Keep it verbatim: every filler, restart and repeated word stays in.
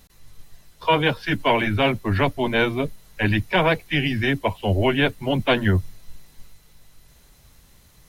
Traversée par les Alpes japonaises, elle est caractérisée par son relief montagneux.